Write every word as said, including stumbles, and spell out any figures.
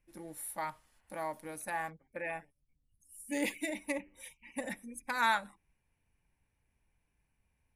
truffa, proprio, sempre. Sì, esatto.